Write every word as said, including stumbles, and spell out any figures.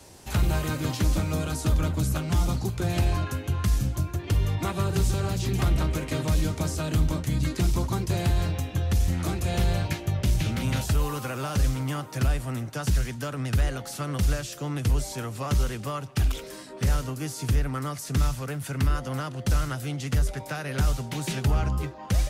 Andare a duecento all'ora sopra questa nuova coupé, ma vado solo a cinquanta perché voglio passare un po' più di tempo con te, con te. Cammino solo tra ladri e mignotte, l'iPhone in tasca che dorme, i Velox fanno flash come fossero foto reporter. Le auto che si fermano al semaforo, infermata una puttana finge di aspettare l'autobus, le guardie.